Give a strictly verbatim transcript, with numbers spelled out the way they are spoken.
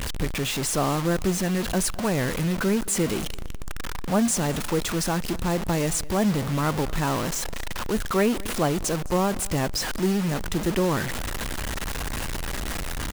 The picture she saw represented a square in a great city, one side of which was occupied by a splendid marble palace, with great flights of broad steps leading up to the door.